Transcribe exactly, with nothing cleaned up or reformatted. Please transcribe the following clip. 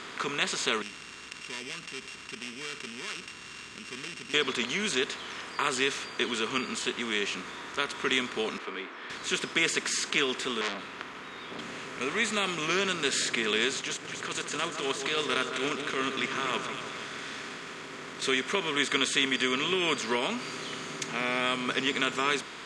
become necessary. So I want it to be working right, and for me to be able to use it as if it was a hunting situation. That's pretty important for me. It's just a basic skill to learn. Now, the reason I'm learning this skill is just because it's an outdoor skill that I don't currently have. So you're probably going to see me doing loads wrong, um, and you can advise